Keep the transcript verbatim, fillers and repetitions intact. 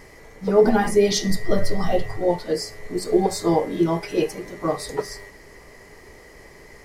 The organisation's political headquarters was also relocated to Brussels.